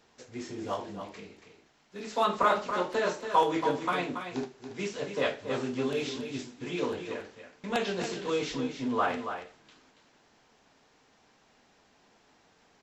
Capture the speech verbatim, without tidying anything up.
this result indicate? There is one practical test how we can find that this effect, whether dilation is real effect. Imagine a situation in life.